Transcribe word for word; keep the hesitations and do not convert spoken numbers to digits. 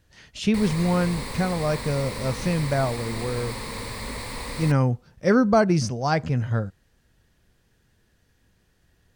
She was one kind of like a, a Finn Balor where, you know, everybody's liking her.